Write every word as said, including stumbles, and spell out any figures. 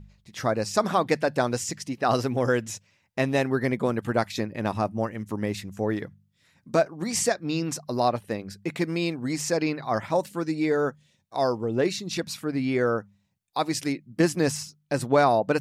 to try to somehow get that down to sixty thousand words. And then we're going to go into production and I'll have more information for you. But reset means a lot of things. It could mean resetting our health for the year, our relationships for the year, obviously business as well. But